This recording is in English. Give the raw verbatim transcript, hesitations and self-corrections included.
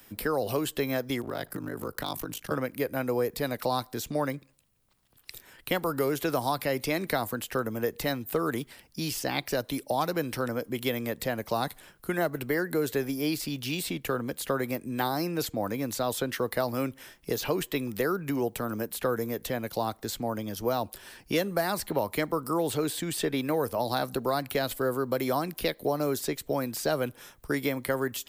Carroll hosting at the Raccoon River Conference Tournament, getting underway at ten o'clock this morning. Kemper goes to the Hawkeye ten Conference Tournament at ten thirty. East Sacs at the Audubon Tournament beginning at ten o'clock. Coon Rapids-Bayard goes to the A C G C Tournament starting at nine this morning, and South Central Calhoun is hosting their dual tournament starting at ten o'clock this morning as well. In basketball, Kemper girls host Sioux City North. I'll have the broadcast for everybody on K I C one oh six point seven. Pre-game coverage